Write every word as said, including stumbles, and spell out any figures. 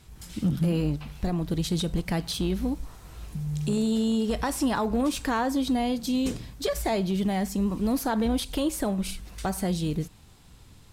uhum. é, para motoristas de aplicativo. E, assim, alguns casos, né, de, de assédios, né? Assim, não sabemos quem são os passageiros.